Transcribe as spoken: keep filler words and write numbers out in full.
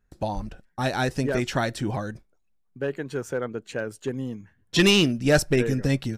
bombed. I, I think yes. they tried too hard. Bacon just said on the chest, Janine. Janine, yes, Bacon, you thank you.